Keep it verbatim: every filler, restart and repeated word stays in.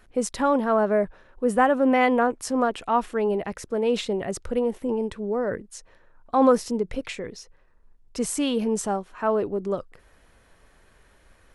His tone, however, was that of a man not so much offering an explanation as putting a thing into words, almost into pictures, to see himself how it would look.